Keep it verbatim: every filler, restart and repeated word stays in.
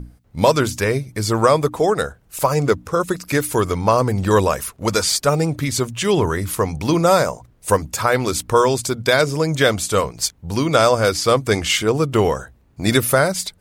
Mother's Day is around the corner. Find the perfect gift for the mom in your life with a stunning piece of jewelry from Blue Nile. From timeless pearls to dazzling gemstones, Blue Nile has something she'll adore. Need it fast?